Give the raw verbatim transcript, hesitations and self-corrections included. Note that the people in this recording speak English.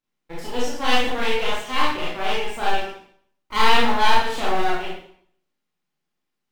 So this is like where it gets hectic, right? It's like, I'm allowed to show up.